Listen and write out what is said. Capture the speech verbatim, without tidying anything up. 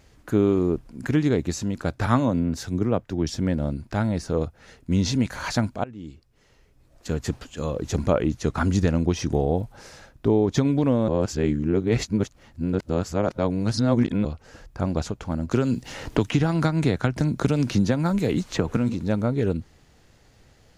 그 그럴 리가 있겠습니까? 당은 선거를 앞두고 있으면은 당에서 민심이 가장 빨리 저, 저, 저 전파 저 감지되는 곳이고 또 정부는 윤력에 더 살았다고 것은 당과 소통하는 그런 또 길한 관계, 갈등 그런 긴장 관계가 있죠. 그런 긴장 관계는